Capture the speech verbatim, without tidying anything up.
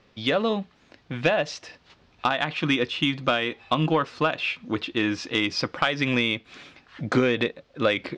Yellow vest I actually achieved by Ungor Flesh, which is a surprisingly good, like,